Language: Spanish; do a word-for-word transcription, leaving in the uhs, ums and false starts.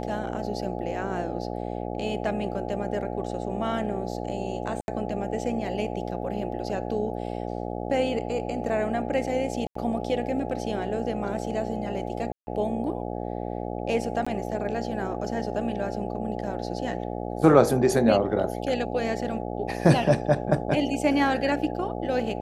ética a sus empleados, eh, también con temas de recursos humanos, eh, hasta con temas de señalética, por ejemplo. O sea, tú pedir, eh, entrar a una empresa y decir cómo quiero que me perciban los demás y la señalética que pongo, eso también está relacionado, o sea, eso también lo hace un comunicador social. Eso lo hace un diseñador que, gráfico. Que lo puede hacer un... Claro, el diseñador gráfico lo ejecuta.